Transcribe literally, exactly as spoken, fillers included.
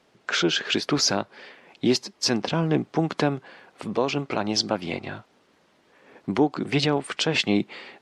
Krzyż Chrystusa jest centralnym punktem w Bożym planie zbawienia. Bóg wiedział wcześniej,